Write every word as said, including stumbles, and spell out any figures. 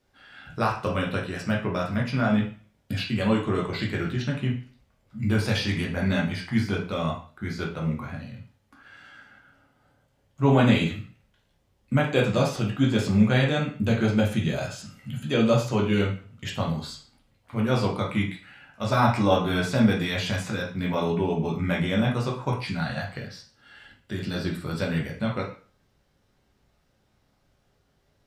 Láttam olyat, aki ezt megpróbálta megcsinálni, és igen, olykor olykor sikerült is neki, de összességében nem, és küzdött a, küzdött a munkahelyén. Római négy. Megteheted azt, hogy küzdesz a munkahelyeden, de közben figyelsz. Figyeled azt, hogy és tanulsz. Hogy azok, akik az átlag szenvedélyesen szeretni való dolgokból megélnek, azok hogy csinálják ezt? Tételezzük fel, zenégetni akar.